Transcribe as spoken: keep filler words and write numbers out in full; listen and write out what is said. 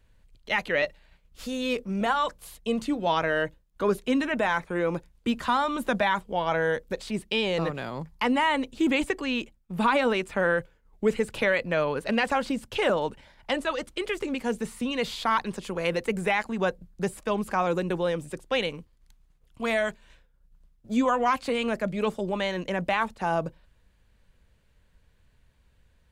Accurate. He melts into water, goes into the bathroom, becomes the bath water that she's in. Oh, no. And then he basically violates her with his carrot nose, and that's how she's killed. And so it's interesting because the scene is shot in such a way that's exactly what this film scholar Linda Williams is explaining, where you are watching like a beautiful woman in a bathtub,